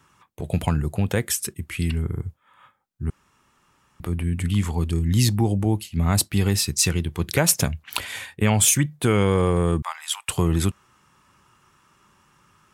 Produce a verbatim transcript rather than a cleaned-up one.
pour comprendre le contexte. Et puis le, le du, du livre de Lise Bourbeau qui m'a inspiré cette série de podcasts. Et ensuite, euh, ben les autres, les autres